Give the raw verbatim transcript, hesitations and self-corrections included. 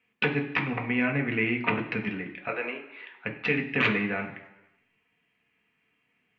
புத்தகத்தின் உண்மையான விலையைக் கொடுத்ததில்லை. அதனை அச்சடித்த விலைதான்.